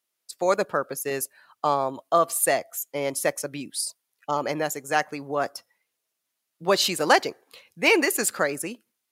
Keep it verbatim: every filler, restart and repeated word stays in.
for the purposes um, of sex and sex abuse. Um, and that's exactly what, what she's alleging. Then this is crazy.